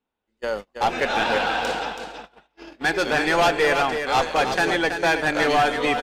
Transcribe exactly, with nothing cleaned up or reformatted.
आपके मैं तो धन्यवाद दे रहा हूँ, आपको अच्छा नहीं लगता है धन्यवाद भी